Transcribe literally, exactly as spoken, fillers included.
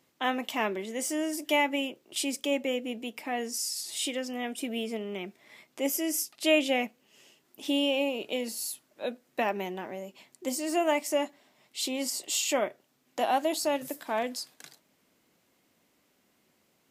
I'm a cabbage. This is Gabby. She's gay baby because she doesn't have two B's in her name. This is J J. He is a Batman, not really. This is Alexa. She's short. The other side of the cards